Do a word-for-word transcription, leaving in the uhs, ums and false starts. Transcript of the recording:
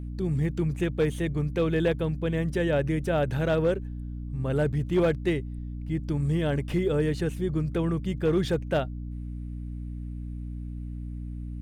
तुम्ही तुमचे पैसे गुंतवलेल्या कंपन्यांच्या यादीच्या आधारावर मला भीती वाटते की तुम्ही आणखी अयशस्वी गुंतवणुकी करू शकता.